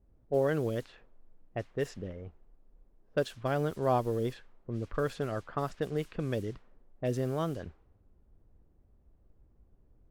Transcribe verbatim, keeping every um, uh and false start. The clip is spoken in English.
or in which, at this day, such violent robberies from the person are constantly committed as in London.